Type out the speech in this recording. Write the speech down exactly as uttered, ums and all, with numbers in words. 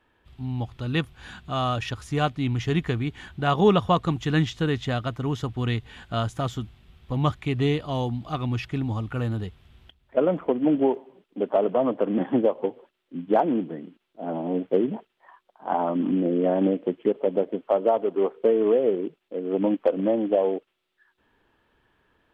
مختلف شخصیات مشري کوي د هغو لخوا کوم چلنج شته چې هغه تر اوسه پورې ستاسو په مخ کې دی او هغه مشکل مو حل کړی نه دی؟ چلنج خو موږ د طالبانو ترمنځ خو جنګ دی، صحیح ده، یعنې که چېرته داسې فضا د دوستۍ وی زموږ ترمنځ او